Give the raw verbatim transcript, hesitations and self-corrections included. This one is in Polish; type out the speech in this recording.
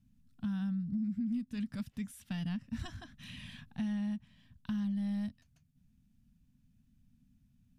um, nie tylko w tych sferach, ale